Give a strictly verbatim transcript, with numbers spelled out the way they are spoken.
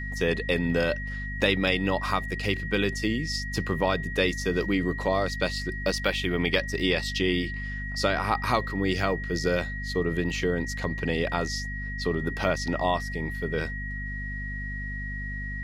in that they may not have the capabilities to provide the data that we require, especially especially when we get to E S G. So h- how can we help as a sort of insurance company, as sort of the person asking for the